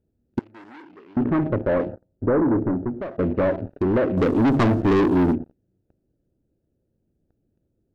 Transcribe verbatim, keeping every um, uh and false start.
The income support, then we can pick up a job to let the income flow in.